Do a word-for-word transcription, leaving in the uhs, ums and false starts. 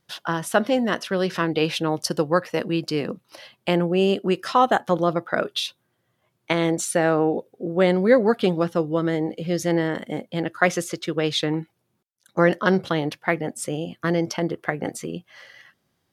uh, something that's really foundational to the work that we do. And we we call that the love approach. And so when we're working with a woman who's in a in a crisis situation or an unplanned pregnancy, unintended pregnancy,